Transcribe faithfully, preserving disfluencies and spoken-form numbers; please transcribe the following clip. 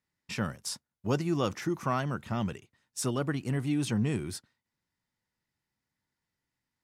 Insurance. Whether you love true crime or comedy, celebrity interviews or news,